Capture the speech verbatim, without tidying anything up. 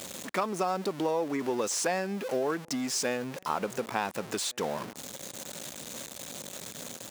comes on to blow, we will ascend or descend out of the path of the storm.